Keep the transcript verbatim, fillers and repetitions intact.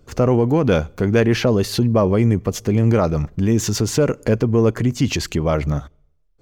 второго года, когда решалась судьба войны под Сталинградом, для СССР это было критически важно.